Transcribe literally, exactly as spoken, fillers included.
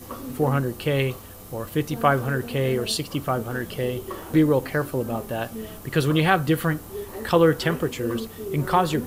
four hundred K or fifty-five hundred K or sixty-five hundred K. Be real careful about that, because when you have different color temperatures, it can cause your